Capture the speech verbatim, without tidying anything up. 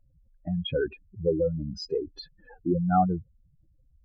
entered the learning state. The amount of